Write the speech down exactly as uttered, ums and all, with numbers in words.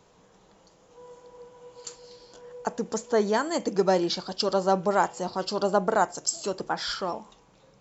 а ты постоянно это говоришь я хочу разобраться я хочу разобраться все ты пошел